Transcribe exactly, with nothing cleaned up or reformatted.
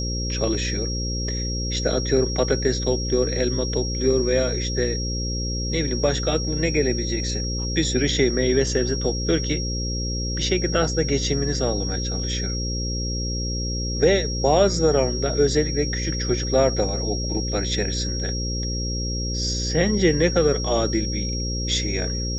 çalışıyor. İşte atıyorum patates topluyor, elma topluyor veya işte ne bileyim başka aklına ne gelebilecekse bir sürü şey, meyve sebze topluyor ki bir şekilde aslında geçimini sağlamaya çalışıyor. Ve bazılarında özellikle küçük çocuklar da var o gruplar içerisinde. Sence ne kadar adil bir şey yani?